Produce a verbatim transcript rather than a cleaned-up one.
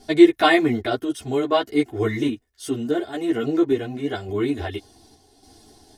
मागीर कांय मिनटांतूच मळबांत एक व्हडली, सुंदर आनी रंगबेरंगी रांगोळी घाली.